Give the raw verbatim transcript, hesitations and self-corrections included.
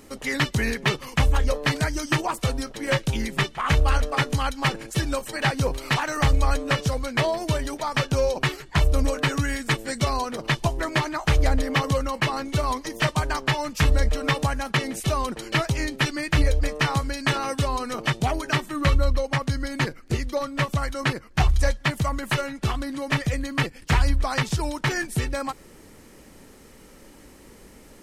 Kill people. What are you in you? You are study pure evil. Bad, bad, bad, mad, mad. Still no fear of you. Are the wrong man, you show me know where you are go do. Have to know the reason if you gone. Fuck them one up, your name a run up and down. If you bad a country, make you know bad a Kingston. No intimidate me, come me now run. Why would I feel run and go and be me? Big gun no fight on me. Protect me from me friend, come in know me enemy. Drive by shooting, see them.